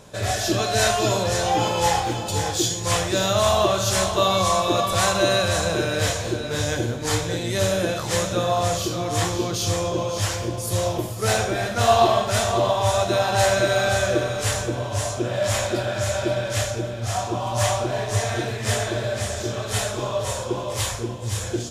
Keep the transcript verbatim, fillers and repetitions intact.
شده و چشمای عاشقاتره مهمونی خدا شروع شد سفره به نام مادره